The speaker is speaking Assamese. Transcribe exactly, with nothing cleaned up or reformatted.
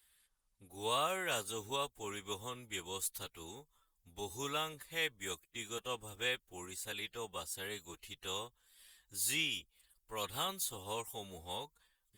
গোৱাৰ ৰাজহুৱা পৰিবহণ ব্যৱস্থাটো বহুলাংশে ব্যক্তিগতভাৱে পৰিচালিত বাছেৰে গঠিত, যি প্ৰধান চহৰসমূহক